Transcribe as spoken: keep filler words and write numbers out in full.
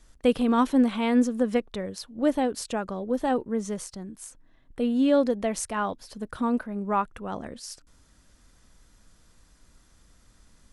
They came off in the hands of the victors, without struggle, without resistance. They yielded their scalps to the conquering rock dwellers.